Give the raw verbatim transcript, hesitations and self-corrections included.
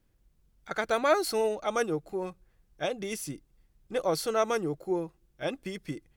Akatamanso Amanyɔkuo N D C ne Ɔson Amanyɔkuo N P P